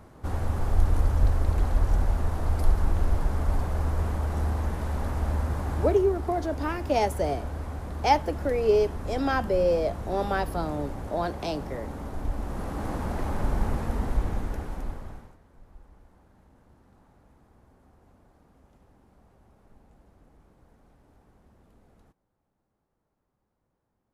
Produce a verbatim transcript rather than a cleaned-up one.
Where do you record your podcast at? At the crib, in my bed, on my phone, on Anchor.